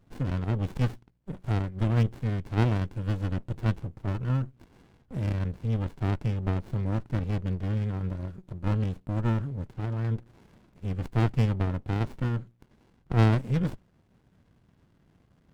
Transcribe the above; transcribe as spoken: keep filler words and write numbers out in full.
And I was just uh, going to Thailand to visit a potential partner, and he was talking about some work that he had been doing on the, the Burmese border with Thailand. He was talking about a pastor. Uh, he was